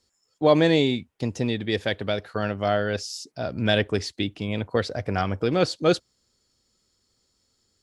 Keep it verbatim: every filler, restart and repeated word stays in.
while many continue to be affected by the coronavirus, uh, medically speaking, and of course, economically, most most